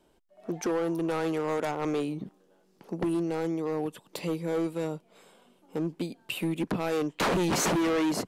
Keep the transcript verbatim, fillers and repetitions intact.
Join the nine-year-old army. We nine-year-olds will take over and beat PewDiePie in T-Series.